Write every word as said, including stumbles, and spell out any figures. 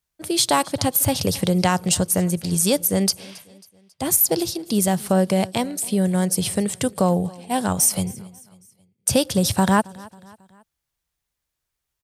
Und wie stark wir tatsächlich für den Datenschutz sensibilisiert sind, das will ich in dieser Folge M vierundneunzig Punkt fünf to go herausfinden. Täglich verraten